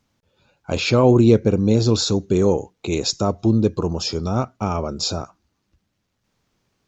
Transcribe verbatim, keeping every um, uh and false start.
Això hauria permès el seu peó, que està a punt de promocionar, a avançar.